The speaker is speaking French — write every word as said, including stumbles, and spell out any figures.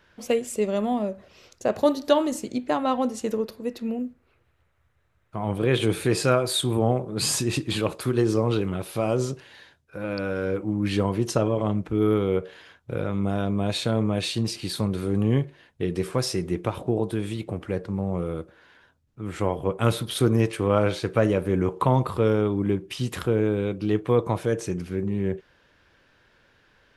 C'est vraiment, euh, ça prend du temps, mais c'est hyper marrant d'essayer de retrouver tout le monde. En vrai, je fais ça souvent. C'est genre tous les ans, j'ai ma phase euh, où j'ai envie de savoir un peu euh, euh, ma machin, machine, ce qu'ils sont devenus. Et des fois, c'est des parcours de vie complètement euh, genre insoupçonnés, tu vois. Je sais pas, il y avait le cancre euh, ou le pitre euh, de l'époque, en fait, c'est devenu